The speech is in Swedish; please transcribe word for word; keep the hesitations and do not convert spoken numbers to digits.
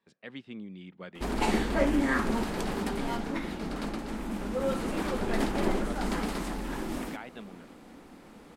Everything you need, whether you... guide them on their